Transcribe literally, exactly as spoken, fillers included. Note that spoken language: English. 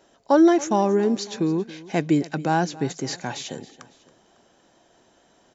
Online forums, too, have been abuzz with discussion.